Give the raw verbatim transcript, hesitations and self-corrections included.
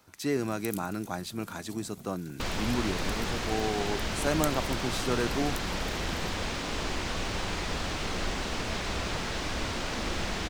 국제 음악에 많은 관심을 가지고 있었던 인물이에요. 그래서 뭐 사이먼 앤 가펑클 시절에도